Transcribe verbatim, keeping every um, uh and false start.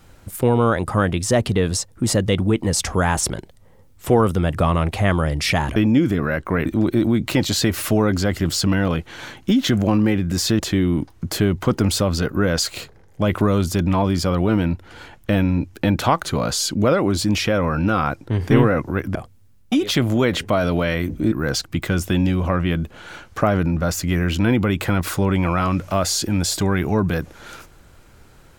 former and current executives who said they'd witnessed harassment. Four of them had gone on camera in shadow. They knew they were at grade. We can't just say four executives summarily. Each of one made a decision to to put themselves at risk, like Rose did and all these other women, and and talk to us, whether it was in shadow or not. Mm-hmm. They were at risk. Each of which, by the way, at risk because they knew Harvey had private investigators and anybody kind of floating around us in the story orbit.